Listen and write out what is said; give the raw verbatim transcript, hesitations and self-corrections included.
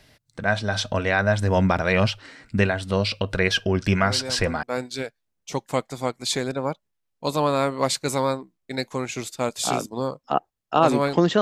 tras las oleadas de bombardeos de las dos o tres últimas Öyle semanas. Bence çok farklı farklı şeyleri var. O zaman abi başka zaman yine konuşuruz, tartışırız Abi, bunu. a- O abi zaman konuşalım.